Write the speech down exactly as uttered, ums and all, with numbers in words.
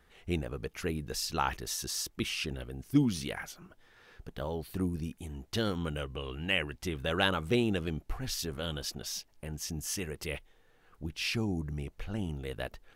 He never betrayed the slightest suspicion of enthusiasm, but all through the interminable narrative there ran a vein of impressive earnestness and sincerity, which showed me plainly that